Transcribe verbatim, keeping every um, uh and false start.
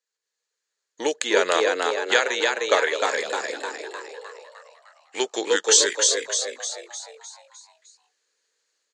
Lukijana, Lukijana Jari, Jari Karjalainen. Luku yksi.